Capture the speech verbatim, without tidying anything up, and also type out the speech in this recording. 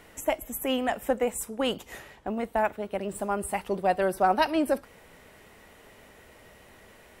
Sets the scene for this week, and with that we're getting some unsettled weather as well. That means of